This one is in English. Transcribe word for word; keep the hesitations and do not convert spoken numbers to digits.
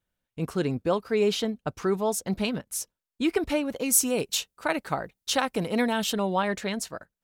including bill creation, approvals, and payments. You can pay with A C H, credit card, check, and international wire transfer.